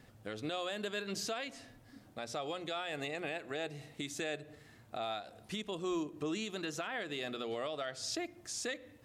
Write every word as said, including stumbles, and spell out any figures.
There's no end of it in sight. And I saw one guy on the internet read, he said, uh, people who believe and desire the end of the world are sick, sick,